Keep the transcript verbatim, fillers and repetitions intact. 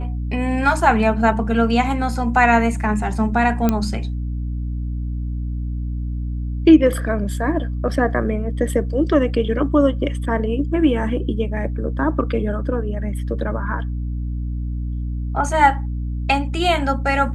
No sabría, o sea, porque los viajes no son para descansar, son para conocer. Y descansar. O sea, también está ese punto de que yo no puedo lle- salir de viaje y llegar a explotar porque yo al otro día necesito trabajar. O sea, entiendo, pero